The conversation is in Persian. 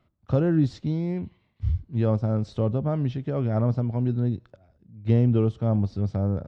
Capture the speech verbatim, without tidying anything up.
کار ریسکی یا مثلا استارتاپ هم میشه که آگه الان مثلا میخوام یه دونه گیم درست کنم واسه مثلا